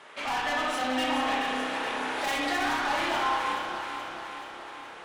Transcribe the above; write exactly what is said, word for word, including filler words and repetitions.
प्राध्यापक संदीप त्यांच्या आईला